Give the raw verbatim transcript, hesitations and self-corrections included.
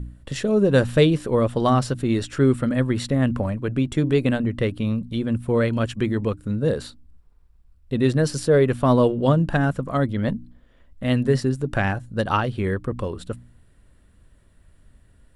To show that a faith or a philosophy is true from every standpoint would be too big an undertaking even for a much bigger book than this. It is necessary to follow one path of argument, and this is the path that I here propose to follow.